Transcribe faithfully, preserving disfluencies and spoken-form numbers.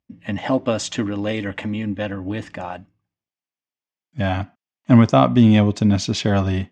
and help us to relate or commune better with God. Yeah. And without being able to necessarily